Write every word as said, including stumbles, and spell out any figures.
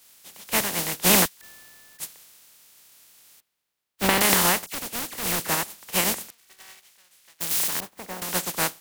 Meinen heutigen Interviewgast kennst du vielleicht aus den zwanzigern oder sogar